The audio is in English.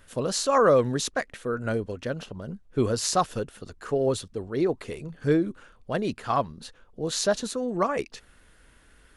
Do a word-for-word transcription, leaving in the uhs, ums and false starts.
full of sorrow and respect for a noble gentleman who has suffered for the cause of the real king, who, when he comes, will set us all right.